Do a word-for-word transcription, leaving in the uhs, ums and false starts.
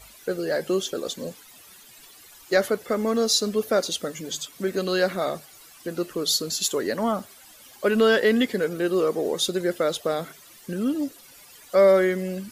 hvad ved jeg, dødsfald og sådan noget. Jeg er for et par måneder siden blevet førtidspensionist, hvilket er noget, jeg har ventet på siden sidste år i januar. Og det er noget, jeg endelig kan nå den lettet op over, så det vil jeg faktisk bare nyde nu. Og øhm,